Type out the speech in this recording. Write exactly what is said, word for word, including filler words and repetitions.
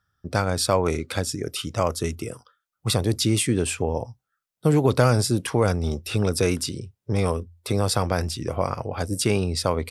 你大概稍微开始有提到这一点，我想就接续的说，那如果当然是突然你听了这一集没有听到上半集的话，我还是建议稍微